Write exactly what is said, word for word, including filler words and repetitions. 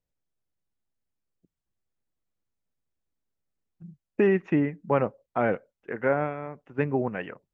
Sí, sí. Bueno, a ver, acá te tengo una yo.